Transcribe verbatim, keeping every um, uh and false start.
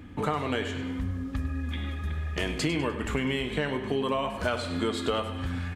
Combination. And teamwork between me and Cameron, we pulled it off. Had some good stuff.